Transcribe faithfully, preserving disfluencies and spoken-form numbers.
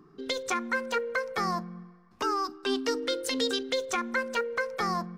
Picha, pacha, pato.